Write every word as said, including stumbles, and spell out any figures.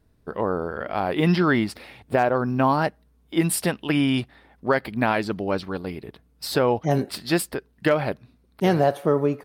or uh, injuries that are not instantly recognizable as related. So and, just go ahead. And that's where we